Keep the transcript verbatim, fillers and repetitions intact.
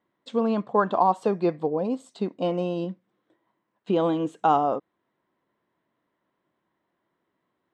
It's really important to also give voice to any feelings of